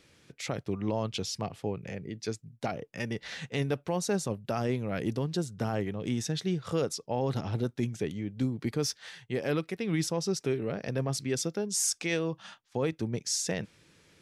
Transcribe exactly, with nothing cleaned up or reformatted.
tried to launch a smartphone and it just died. And it, in the process of dying, right, it don't just die, you know, it essentially hurts all the other things that you do because you're allocating resources to it, right? And there must be a certain scale for it to make sense.